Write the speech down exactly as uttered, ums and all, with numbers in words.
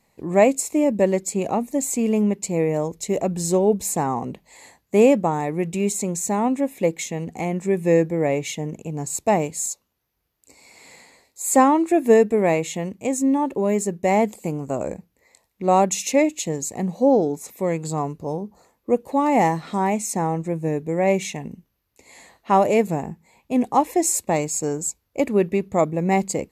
rates the ability of the ceiling material to absorb sound, thereby reducing sound reflection and reverberation in a space. Sound reverberation is not always a bad thing, though. Large churches and halls, for example, require high sound reverberation. However, in office spaces, it would be problematic,